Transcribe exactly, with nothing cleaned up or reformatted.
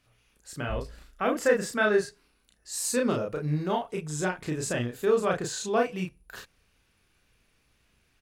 smells. I would say the smell is similar, but not exactly the same. It feels like a slightly